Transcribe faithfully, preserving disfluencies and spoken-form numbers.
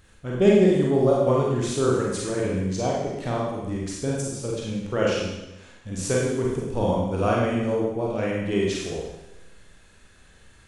I beg that you will let one of your servants write an exact account of the expense of such an impression, and send it with the poem, that I may know what I engage for.